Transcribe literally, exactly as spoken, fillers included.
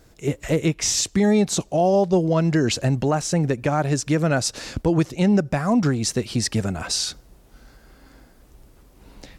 experience all the wonders and blessing that God has given us, but within the boundaries that he's given us.